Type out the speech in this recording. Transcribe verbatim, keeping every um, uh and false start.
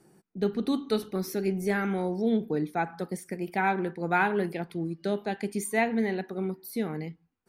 Dopotutto sponsorizziamo ovunque il fatto che scaricarlo e provarlo è gratuito perché ci serve nella promozione.